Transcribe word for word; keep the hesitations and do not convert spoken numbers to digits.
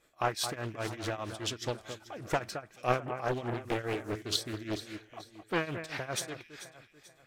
I stand by these albums. These are some, in fact, I, I want to be buried with the C Ds. Fantastic.